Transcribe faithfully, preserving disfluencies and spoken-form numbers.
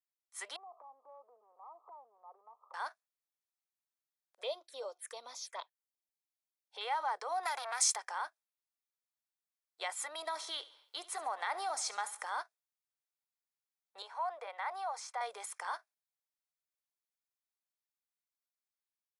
次の誕生日に何歳になりますか？電気をつけました。部屋はどうなりましたか？休みの日、いつも何をしますか？日本で何をしたいですか？